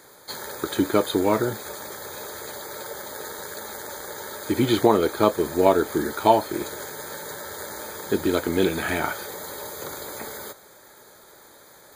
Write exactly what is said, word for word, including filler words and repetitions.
for two cups of water. If you just wanted a cup of water for your coffee, it'd be like a minute and a half.